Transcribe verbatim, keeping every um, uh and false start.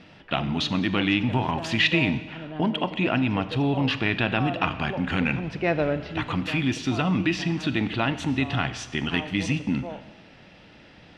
Dann muss man überlegen, worauf sie stehen und ob die Animatoren später damit arbeiten können. Da kommt vieles zusammen, bis hin zu den kleinsten Details, den Requisiten.